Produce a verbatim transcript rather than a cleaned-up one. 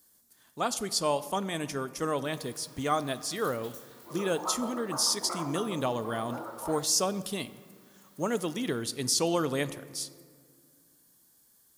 Last week saw fund manager General Atlantic's Beyond Net Zero lead a two hundred sixty million dollars round for Sun King, one of the leaders in solar lanterns.